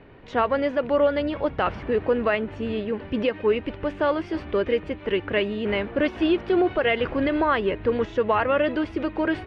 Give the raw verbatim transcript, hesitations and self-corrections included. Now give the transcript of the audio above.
США вони заборонені Оттавською конвенцією, під якою підписалося сто тридцять три країни. Росії в цьому переліку немає, тому що варвари досі використовують